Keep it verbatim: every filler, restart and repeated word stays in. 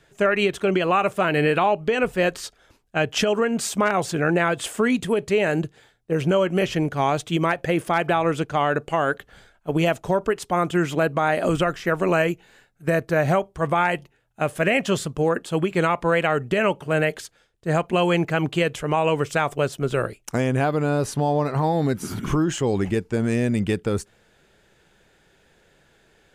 thirty. It's going to be a lot of fun, and it all benefits uh, Children's Smile Center. Now, it's free to attend. There's no admission cost. You might pay five dollars a car to park. Uh, we have corporate sponsors led by Ozark Chevrolet that uh, help provide uh, financial support so we can operate our dental clinics to help low-income kids from all over Southwest Missouri. And having a small one at home, it's crucial to get them in and get those